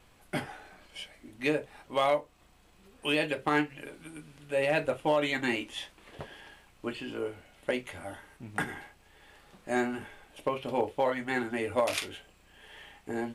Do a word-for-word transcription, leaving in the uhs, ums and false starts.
Good. Well, we had to find, they had the forty and eights, which is a freight car, mm-hmm. and it's supposed to hold forty men and eight horses. And